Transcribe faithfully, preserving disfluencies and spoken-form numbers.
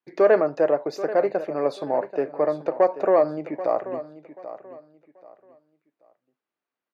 Vittore manterrà questa carica fino alla sua morte, quarantaquattro anni più tardi.